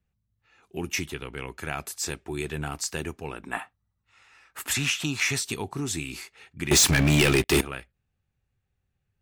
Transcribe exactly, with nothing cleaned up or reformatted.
Určitě to bylo krátce po jedenácté dopoledne. V příštích šesti okruzích, kdy jsme míjeli tyhle